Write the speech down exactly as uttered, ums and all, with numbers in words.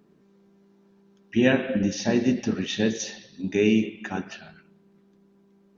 Pierre decided to research gay culture.